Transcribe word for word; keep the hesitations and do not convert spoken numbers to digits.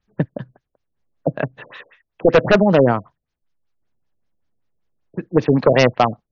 Qui était très bon d'ailleurs. Le film coréen, pardon.